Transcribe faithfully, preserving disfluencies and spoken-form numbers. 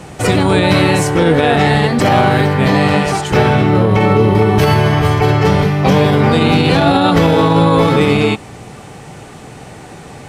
And whisper and darkness tremble. Only a holy